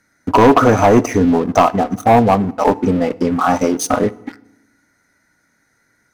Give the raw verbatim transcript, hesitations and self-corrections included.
如果佢喺屯門達仁坊搵唔到便利店買汽水